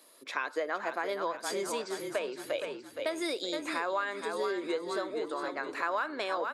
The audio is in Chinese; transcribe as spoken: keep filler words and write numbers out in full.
查之类，然后才发现说其实是一只狒狒。但是以台湾就是原生物种来讲，台湾没有